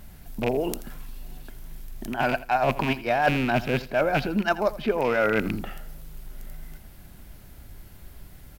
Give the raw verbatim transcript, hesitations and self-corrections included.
ball. And I, I'll come in yard and I says, Terry, I said, never, what's your errand?